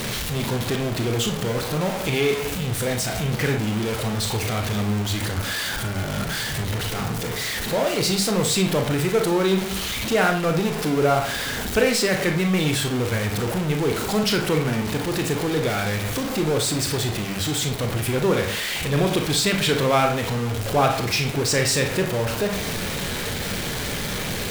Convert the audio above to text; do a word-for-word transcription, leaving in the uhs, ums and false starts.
nei contenuti che lo supportano e un'influenza incredibile quando ascoltate la musica, eh, è importante. Poi esistono synth-amplificatori che hanno addirittura prese H D M I sul retro, quindi voi concettualmente potete collegare tutti i vostri dispositivi sul synth-amplificatore ed è molto più semplice trovarne con quattro, cinque, sei, sette porte